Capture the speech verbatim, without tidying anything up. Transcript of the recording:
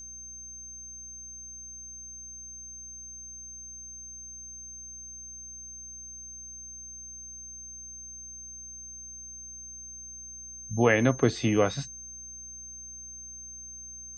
Bueno, pues si vas a